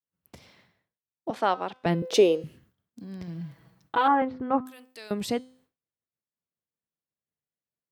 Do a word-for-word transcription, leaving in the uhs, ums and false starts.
Og það var Benji. Mm. Aðeins nokkrum dögum seinna